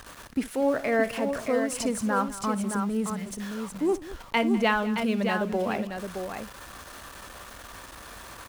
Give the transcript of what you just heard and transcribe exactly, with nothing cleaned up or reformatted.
Before Eric Before had closed Eric his, had mouth, closed on his, his mouth amazement, on his amazement, and down, and came, down another boy. came another boy.